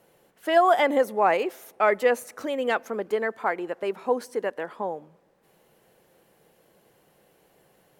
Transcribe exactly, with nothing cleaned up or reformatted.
Phil and his wife are just cleaning up from a dinner party that they've hosted at their home.